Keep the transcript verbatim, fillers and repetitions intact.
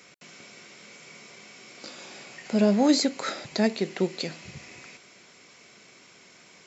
паровозик таки туки